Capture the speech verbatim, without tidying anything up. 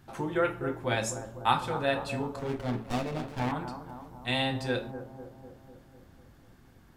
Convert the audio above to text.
approve your request. After that, you will click on adding account, and uh,